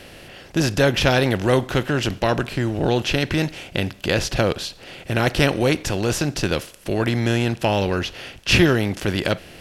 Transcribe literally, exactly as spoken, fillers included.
This is Doug Scheiding of Rogue Cookers and Barbecue World Champion and guest host. And I can't wait to listen to the forty million followers cheering for the up